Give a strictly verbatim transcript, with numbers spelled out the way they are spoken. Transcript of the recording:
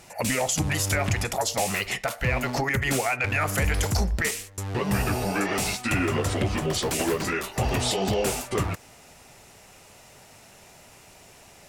Ambiance ou blister, tu t'es transformé. Ta paire de couilles Obi-Wan a bien fait de te couper. Pas de nuit ne pouvait résister à la force de mon sabre laser. En neuf cents ans, ta vie